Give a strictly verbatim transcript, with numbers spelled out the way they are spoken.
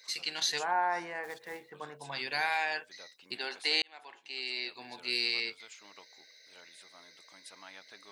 dice que no se vaya, ¿cachai? Se pone como a llorar y todo el tema porque como que